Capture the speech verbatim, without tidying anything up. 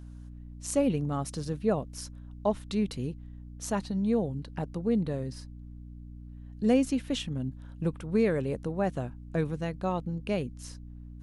Sailing masters of yachts, off-duty, sat and yawned at the windows. Lazy fishermen looked wearily at the weather over their garden gates,